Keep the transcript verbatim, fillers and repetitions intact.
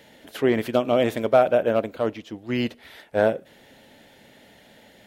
Three, and if you don't know anything about that, then I'd encourage you to read uh,